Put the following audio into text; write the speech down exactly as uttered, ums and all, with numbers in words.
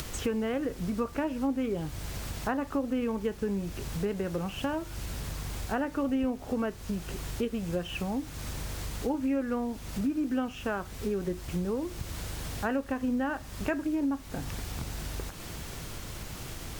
du bocage vendéen, à l'accordéon diatonique Bébert Blanchard, à l'accordéon chromatique Éric Vachon, au violon Lily Blanchard et Odette Pinault, à l'ocarina Gabriel Martin.